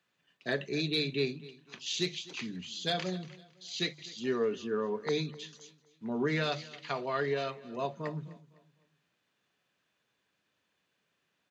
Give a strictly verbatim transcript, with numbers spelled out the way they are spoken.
at eight eight eight, six two seven, six zero zero eight. Maria, how are you? Welcome.